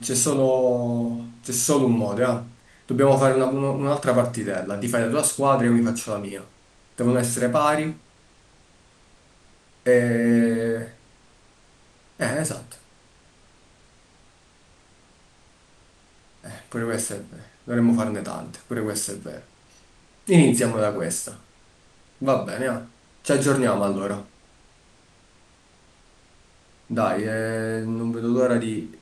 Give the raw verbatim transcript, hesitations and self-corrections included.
C'è solo, c'è solo un modo, eh. Dobbiamo fare una- un'altra partitella. Ti fai la tua squadra e io mi faccio la mia. Devono essere pari. E... Eh, esatto. Eh, pure questo è vero. Dovremmo farne tante, pure questo è vero. Iniziamo da questa. Va bene, eh. Ci aggiorniamo allora. Dai, eh, non vedo l'ora di